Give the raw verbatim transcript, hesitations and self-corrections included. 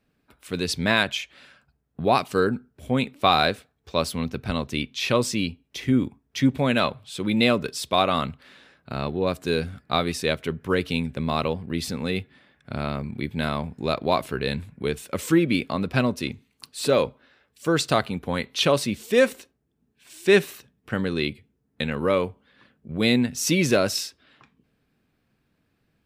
For this match, Watford, zero point five, plus one with the penalty. Chelsea, two, two point oh. So we nailed it, spot on. Uh, we'll have to, obviously, after breaking the model recently, um, we've now let Watford in with a freebie on the penalty. So, first talking point, Chelsea, fifth, fifth Premier League in a row win sees us